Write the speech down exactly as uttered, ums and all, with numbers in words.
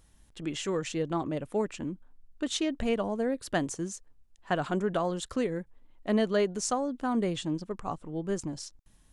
To be sure, she had not made a fortune, but she had paid all their expenses, had a hundred dollars clear, and had laid the solid foundations of a profitable business.